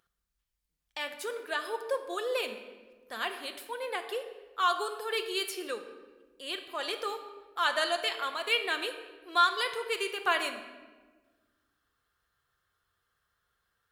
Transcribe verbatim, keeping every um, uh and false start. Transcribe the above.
একজন গ্রাহক তো বললেন তাঁর হেডফোনে নাকি আগুন ধরে গিয়েছিল। এর ফলে তো আদালতে আমাদের নামে মামলা ঠুকে দিতে পারেন।